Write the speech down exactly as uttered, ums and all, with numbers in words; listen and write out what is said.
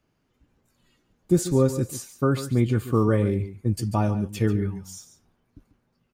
This was its first major foray into biomaterials.